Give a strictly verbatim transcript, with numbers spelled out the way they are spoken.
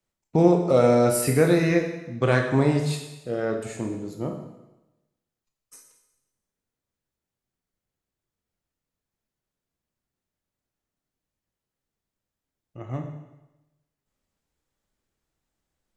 Bu e, sigarayı bırakmayı hiç e, düşündünüz mü? Hı hı.